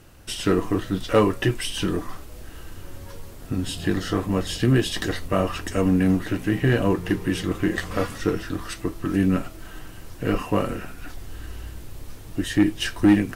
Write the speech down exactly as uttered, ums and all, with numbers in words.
Sturkhus au tips zu. Und still so mal stimistisch Sprach am nimmt du hier au typisch logisch Sprach so Spapelina. Er war wie sie screen